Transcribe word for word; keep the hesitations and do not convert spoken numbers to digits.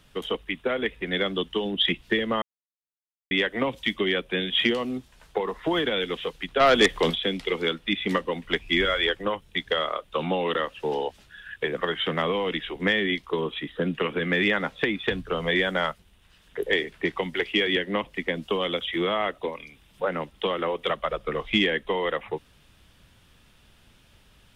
los hospitales, generando todo un sistema de diagnóstico y atención por fuera de los hospitales, con centros de altísima complejidad diagnóstica, tomógrafo, eh, resonador y sus médicos, y centros de mediana, seis centros de mediana este, complejidad diagnóstica en toda la ciudad, con, bueno, toda la otra aparatología, ecógrafo,